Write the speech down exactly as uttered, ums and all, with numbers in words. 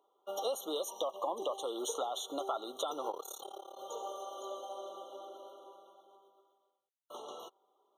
S B S dot com dot A you slash Nepali जानुहोस्।